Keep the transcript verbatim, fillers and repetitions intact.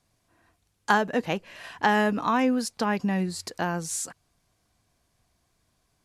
Um, okay. Um, I was diagnosed as